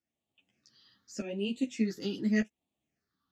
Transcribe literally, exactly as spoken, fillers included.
So I need to choose eight and a half